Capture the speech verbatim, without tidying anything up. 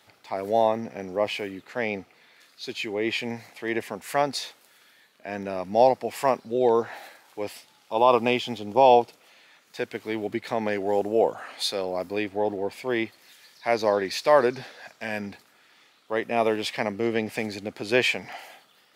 Taiwan and Russia-Ukraine situation, three different fronts, and a multiple front war with a lot of nations involved typically will become a world war. So I believe World War Three has already started, and right now they're just kind of moving things into position.